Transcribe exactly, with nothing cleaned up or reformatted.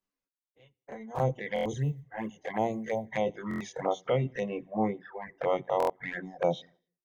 Internaadi lähedusi, mängida mänge, käia ühistamas toite ning muid huvitavaid kaupu jne.